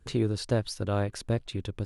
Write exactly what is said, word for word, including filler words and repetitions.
to you the steps that I expect you to